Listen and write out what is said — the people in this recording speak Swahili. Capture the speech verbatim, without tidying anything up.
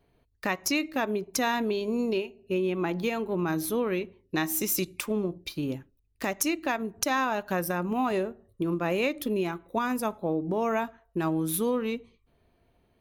katika mitaa minne yenye majengo mazuri, na sisi tumo pia. Katika mtaa wa Kazamoyo, nyumba yetu ni ya kwanza kwa ubora na uzuri.